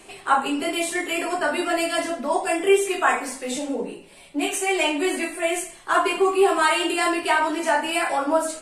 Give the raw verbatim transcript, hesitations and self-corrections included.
अब international trade वो तभी बनेगा जब दो कंट्रीज की पार्टिसिपेशन होगी। नेक्स्ट है लैंग्वेज डिफरेंस। अब देखो कि हमारे इंडिया में क्या बोली जाती है, ऑलमोस्ट